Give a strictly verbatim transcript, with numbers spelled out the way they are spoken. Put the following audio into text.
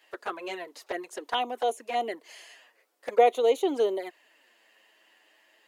for coming in and spending some time with us again. And congratulations and, and